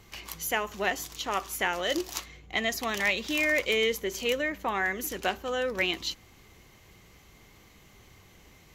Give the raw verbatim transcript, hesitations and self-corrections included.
Southwest chopped salad. And this one right here is the Taylor Farms Buffalo Ranch.